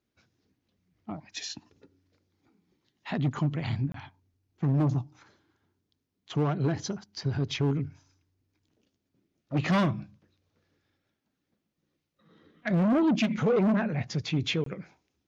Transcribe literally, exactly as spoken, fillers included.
I just, how do you comprehend that? For a mother to write a letter to her children. We can't. And what would you put in that letter to your children?